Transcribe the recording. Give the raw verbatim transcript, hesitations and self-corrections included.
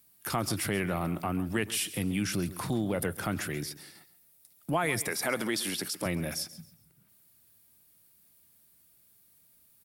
concentrated on, on rich and usually cool weather countries. Why is this? How do the researchers explain this?